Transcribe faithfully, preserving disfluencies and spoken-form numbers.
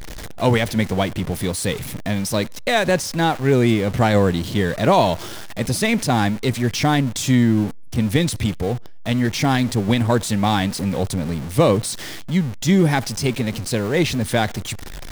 oh, we have to make the white people feel safe. And it's like, yeah, that's not really a priority here at all. At the same time, if you're trying to convince people and you're trying to win hearts and minds and ultimately votes, you do have to take into consideration the fact that you